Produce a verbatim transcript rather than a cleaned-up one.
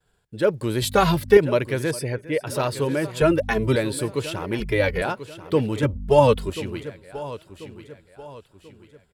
جب گزشتہ ہفتے مرکزِ صحت کے اثاثوں میں چند ایمبولینسوں کو شامل کیا گیا تو مجھے بہت خوشی ہوئی۔